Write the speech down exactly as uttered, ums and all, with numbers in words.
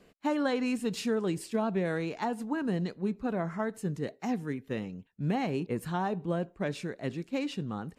Hey ladies, it's Shirley Strawberry. As women, we put our hearts into everything. May is High Blood Pressure Education Month,